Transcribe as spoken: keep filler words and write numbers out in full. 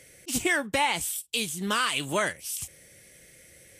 Your best is my worst.